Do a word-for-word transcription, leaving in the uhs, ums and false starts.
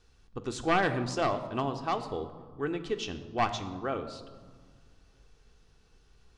But the squire himself and all his household were in the kitchen watching the roast.